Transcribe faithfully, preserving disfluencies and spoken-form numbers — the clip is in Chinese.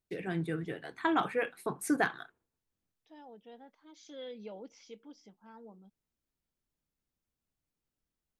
学生，你觉不觉得他老是讽刺咱们？对，我觉得他是尤其不喜欢我们